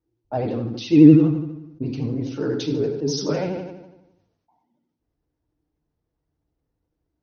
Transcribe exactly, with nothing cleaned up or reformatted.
Item two, we can refer to it this way.